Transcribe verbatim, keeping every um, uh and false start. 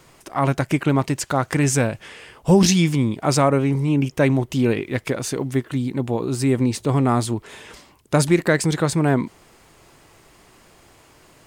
ale taky klimatická krize, hoří v ní a zároveň v ní lítají motýly, jak je asi obvyklý nebo zjevný z toho názvu. Ta sbírka, jak jsem říkal, se jmenuje